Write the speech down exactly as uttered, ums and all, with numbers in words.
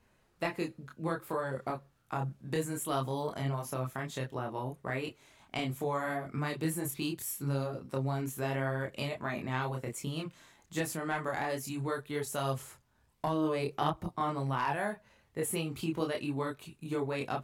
that could work for a, a business level and also a friendship level, right? And for my business peeps, the the ones that are in it right now with a team, just remember, as you work yourself all the way up on the ladder, the same people that you work your way up